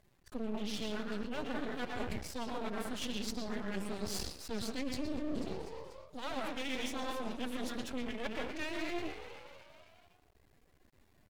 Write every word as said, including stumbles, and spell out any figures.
going to share another epic saltwater fishing story with us, so stay tuned. A lot of games, also the difference between an epic day